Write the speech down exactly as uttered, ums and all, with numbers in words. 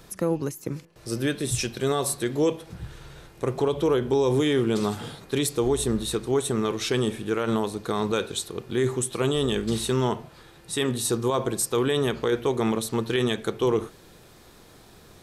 области. За две тысячи тринадцатый год прокуратурой было выявлено триста восемьдесят восемь нарушений федерального законодательства. Для их устранения внесено семьдесят два представления, по итогам рассмотрения которых